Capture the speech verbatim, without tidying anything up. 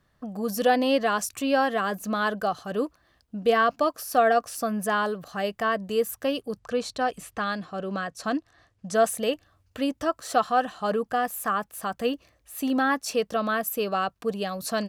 गुज्रने राष्ट्रिय राजमार्गहरू व्यापक सडक सञ्जाल भएका देशकै उत्कृष्ट स्थानहरूमा छन् जसले पृथक सहरहरूका साथसाथै सीमा क्षेत्रमा सेवा पुऱ्याउँछन्।